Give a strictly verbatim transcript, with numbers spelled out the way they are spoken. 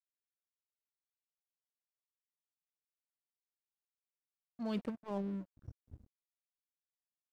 Muito bom.